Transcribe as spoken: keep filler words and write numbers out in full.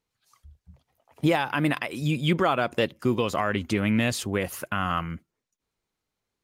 Yeah, I mean, you, you brought up that Google's already doing this with um,